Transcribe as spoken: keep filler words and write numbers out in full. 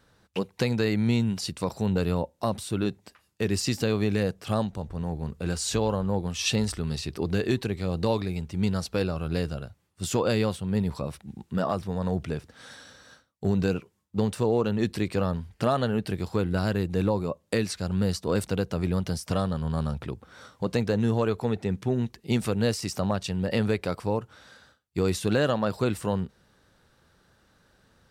Och tänk dig min situation där jag absolut, är det sista jag vill är trampa på någon eller såra någon känslomässigt. Och det uttrycker jag dagligen till mina spelare och ledare. För så är jag som människa med allt vad man har upplevt. Och under de två åren uttrycker han, tränaren uttrycker själv, det här är det lag jag älskar mest och efter detta vill jag inte ens träna någon annan klubb. Och tänkte, nu har jag kommit till en punkt inför näst sista matchen med en vecka kvar. Jag isolerar mig själv från